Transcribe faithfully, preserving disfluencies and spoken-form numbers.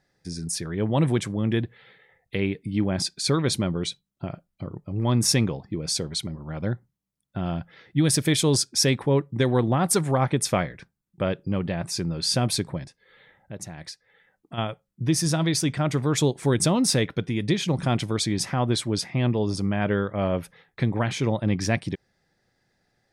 in Syria, one of which wounded a U S service members, uh, or one single U S service member, rather. Uh, U S officials say, quote, there were lots of rockets fired, but no deaths in those subsequent attacks. Uh, this is obviously controversial for its own sake, but the additional controversy is how this was handled as a matter of congressional and executive